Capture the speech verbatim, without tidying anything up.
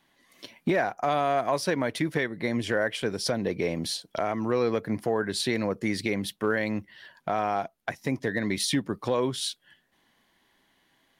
Yeah, uh, I'll say my two favorite games are actually the Sunday games. I'm really looking forward to seeing what these games bring. Uh, I think they're going to be super close.